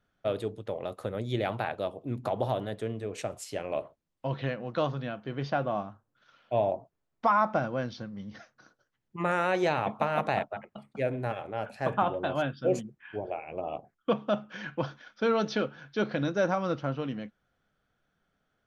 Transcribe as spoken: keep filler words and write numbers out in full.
呃，就不懂了，可能一两百个，嗯，搞不好那真就上千了。OK，我告诉你啊，别被吓到啊，哦，八百万神明，妈呀，八百万！天呐，那太多了，八百万神说不明，过来了。我所以说就就可能在他们的传说里面。